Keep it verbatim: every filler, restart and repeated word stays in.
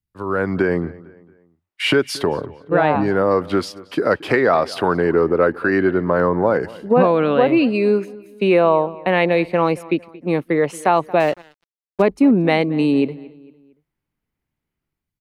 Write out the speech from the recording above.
never-ending shitstorm, right? You know, of just a chaos tornado that I created in my own life. What, totally. What do you feel, and I know you can only speak, you know, for yourself, but what do men need